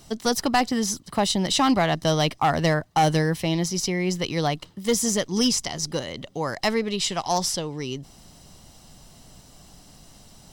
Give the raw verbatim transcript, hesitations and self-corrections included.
let's go back to this question that Sean brought up, though. Like, are there other fantasy series that you're like, this is at least as good, or everybody should also read?